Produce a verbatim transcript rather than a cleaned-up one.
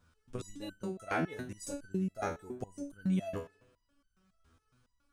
O presidente da Ucrânia disse acreditar que o povo ucraniano